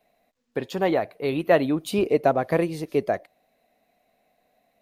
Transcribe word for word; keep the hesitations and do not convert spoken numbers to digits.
Pertsonaiak egiteari utzi eta bakarrizketak.